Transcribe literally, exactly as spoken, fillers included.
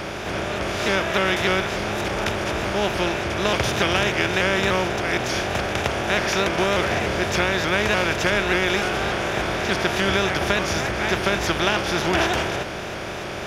Yeah, very good. Awful lots to like in there, you know, it's excellent work. At times an eight out of ten really. Just a few little defensive defensive lapses which